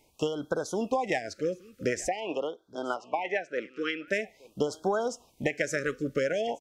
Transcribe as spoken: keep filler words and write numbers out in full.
que el presunto hallazgo de sangre en las vallas del puente, después de que se recuperó